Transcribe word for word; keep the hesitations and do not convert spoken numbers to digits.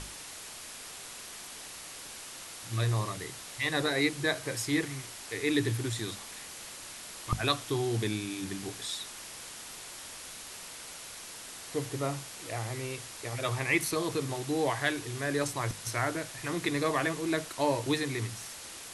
الله ينور عليك. هنا بقى يبدأ تأثير قلة الفلوس يظهر، وعلاقته بال... بالبؤس. شفت بقى؟ يعني يعني لو هنعيد صياغة الموضوع، هل المال يصنع السعادة؟ احنا ممكن نجاوب عليه ونقول لك اه within limits.